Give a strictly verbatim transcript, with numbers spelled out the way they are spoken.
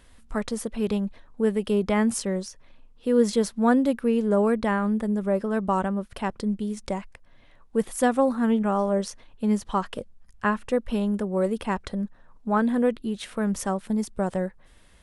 participating with the gay dancers, he was just one degree lower down than the regular bottom of Captain B's deck, with several hundred dollars in his pocket, after paying the worthy captain one hundred each for himself and his brother.